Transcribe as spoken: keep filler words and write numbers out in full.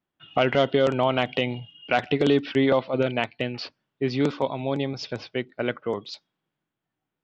Ultrapure non-acting, practically free of other actins, is used for ammonium-specific electrodes.